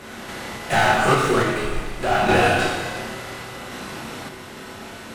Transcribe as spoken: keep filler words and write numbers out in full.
at earthlink dot net.